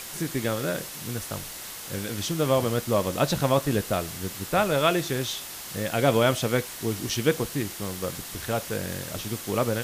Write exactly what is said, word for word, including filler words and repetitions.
עשיתי גם זה, מן הסתם. ושום דבר באמת לא עבד. עד שחברתי לטל, וטל הראה לי שיש, אגב, הוא היה משווק, הוא שיווק אותי, בתחילת השיתוף פעולה בינינו,